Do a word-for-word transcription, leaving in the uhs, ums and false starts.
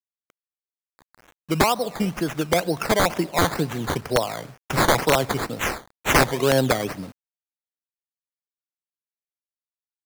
The Bible teaches that that will cut off the oxygen supply to self-righteousness, self-aggrandizement.